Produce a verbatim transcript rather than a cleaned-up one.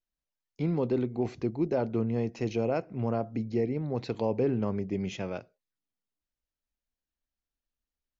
این مدل گفتگو در دنیای تجارت مربیگری متقابل نامیده میشود.